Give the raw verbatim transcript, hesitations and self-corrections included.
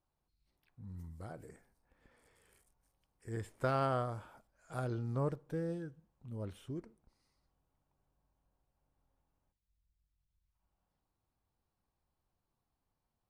Vale. ¿Está al norte o al sur?